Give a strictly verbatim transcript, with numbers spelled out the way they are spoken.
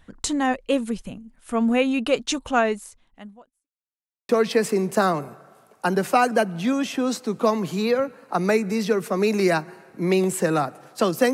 to know everything, from where you get your clothes and what churches in town. And the fact that you choose to come here and make this your familia means a lot. So thank